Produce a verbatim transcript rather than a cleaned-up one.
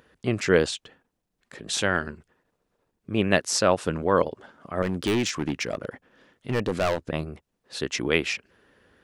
interest, concern mean that self and world are engaged with each other in a developing situation.